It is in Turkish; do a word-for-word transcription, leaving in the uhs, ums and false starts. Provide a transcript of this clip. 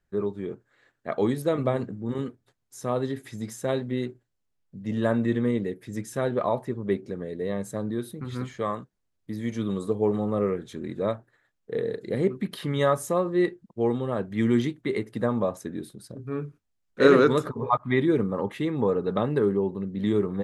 oluyor. Ya, o yüzden ben bunun sadece fiziksel bir dillendirmeyle, fiziksel bir altyapı beklemeyle, yani sen diyorsun Hı ki işte hı. şu an biz vücudumuzda hormonlar aracılığıyla e, ya Hı hep bir kimyasal ve hormonal, biyolojik bir etkiden bahsediyorsun sen. hı. Evet, buna Evet. kabul hak veriyorum ben. Okeyim bu arada. Ben de öyle olduğunu biliyorum